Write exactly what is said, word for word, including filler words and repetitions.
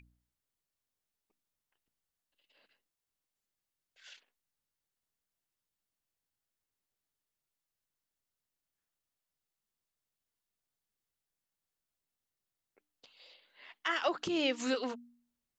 Ah, ok, vous,